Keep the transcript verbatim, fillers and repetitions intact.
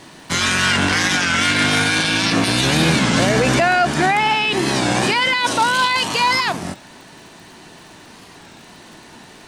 There we go, Green! Get him, boy! Get him!